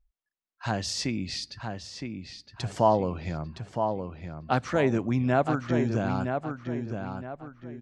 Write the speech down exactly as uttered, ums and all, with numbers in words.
has ceased, has ceased to follow him, to follow him. I pray that we never do that. We never do that.